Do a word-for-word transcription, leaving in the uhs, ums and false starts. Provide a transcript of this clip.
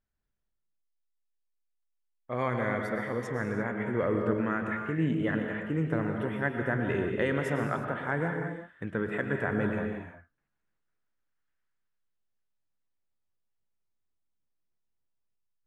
اه انا بصراحه بسمع ان دهب حلو قوي. طب ما تحكي لي، يعني احكي لي انت لما بتروح هناك بتعمل ايه، ايه مثلا اكتر حاجه انت بتحب تعملها؟